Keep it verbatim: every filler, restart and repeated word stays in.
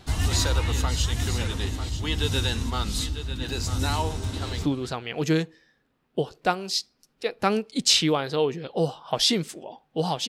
to set up a functioning community. We did it in months. It is now coming. 速度上面，我觉得，哇，当当一骑完的时候，我觉得，哇，好幸福哦，我好